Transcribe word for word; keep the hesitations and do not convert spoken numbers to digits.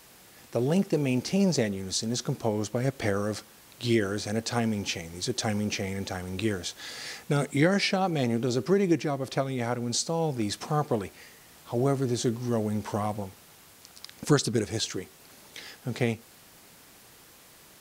The link that maintains that unison is composed by a pair of gears and a timing chain. These are timing chain and timing gears. Now, your shop manual does a pretty good job of telling you how to install these properly. However, there's a growing problem. First, a bit of history. Okay,